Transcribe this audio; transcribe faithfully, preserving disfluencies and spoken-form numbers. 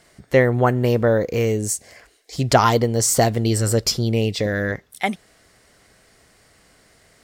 their one neighbor is, he died in the seventies as a teenager. And